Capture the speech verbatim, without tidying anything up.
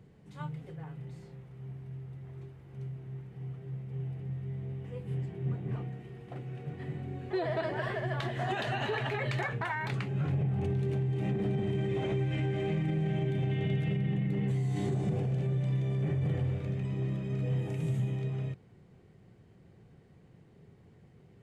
talking about Clift Montgomery.